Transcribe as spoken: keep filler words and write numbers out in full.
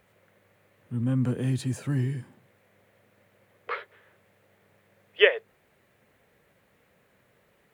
Remember eighty-three?